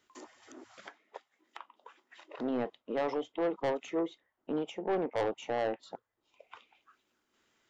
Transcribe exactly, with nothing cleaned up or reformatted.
Нет, я уже столько учусь, и ничего не получается.